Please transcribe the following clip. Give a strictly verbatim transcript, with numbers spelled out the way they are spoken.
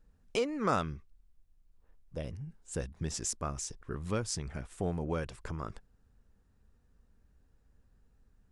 In, mum." "Then," said Missus Sparsit, reversing her former word of command,